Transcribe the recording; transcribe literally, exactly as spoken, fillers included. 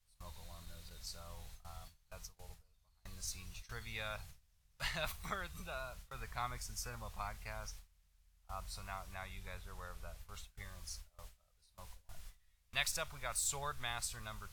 Smoke Alarm knows it. So um, that's a little bit of behind the scenes trivia for the for the Comics and Cinema podcast. Um, so now now you guys are aware of that first appearance of uh, the Smoke Alarm. Next up, we got Sword Master number